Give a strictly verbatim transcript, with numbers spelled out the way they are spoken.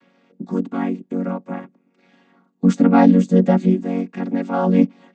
Goodbye, Europa. Os trabalhos de Davide Carnevale